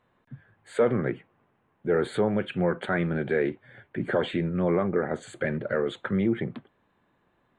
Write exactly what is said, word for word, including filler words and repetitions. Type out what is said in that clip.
Suddenly, there is so much more time in a day because she no longer has to spend hours commuting.